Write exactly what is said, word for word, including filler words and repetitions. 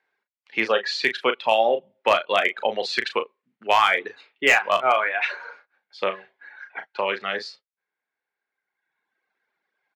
He's like six foot tall, but like almost six foot wide. Yeah. Well, oh, yeah. So, it's always nice.